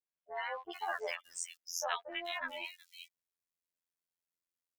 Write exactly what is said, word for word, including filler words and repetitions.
É, o que fazer? Só, primeiramente,